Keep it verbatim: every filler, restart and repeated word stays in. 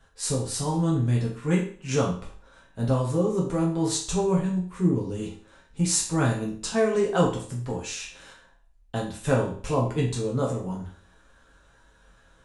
So Solomon made a great jump, and although the brambles tore him cruelly, he sprang entirely out of the bush and fell plump into another one.